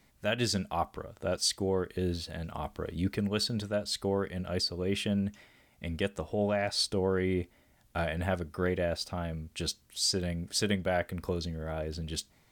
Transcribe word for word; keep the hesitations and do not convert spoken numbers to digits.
That is an opera. That score is an opera. You can listen to that score in isolation and get the whole ass story uh, and have a great ass time just sitting sitting back and closing your eyes and just